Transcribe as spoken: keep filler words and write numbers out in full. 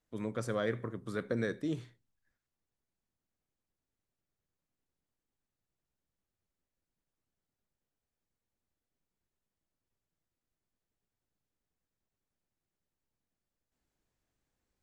pues nunca se va a ir porque pues depende de ti.